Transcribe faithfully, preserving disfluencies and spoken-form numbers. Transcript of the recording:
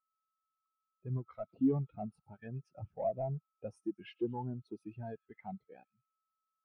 Demokratie und Transparenz erfordern, dass die Bestimmungen zur Sicherheit bekannt werden.